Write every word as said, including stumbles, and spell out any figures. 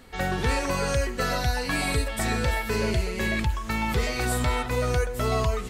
We were naive to think things would work for you.